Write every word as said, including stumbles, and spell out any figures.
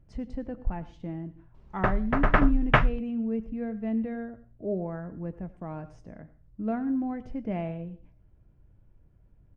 to, to the question, are you communicating with your vendor or with a fraudster? Learn more today